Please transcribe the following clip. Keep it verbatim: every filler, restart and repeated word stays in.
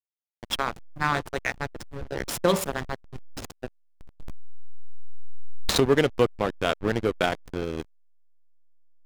job. Now it's like I have this other skill set I have to use. So we're going to bookmark that. We're going to go back to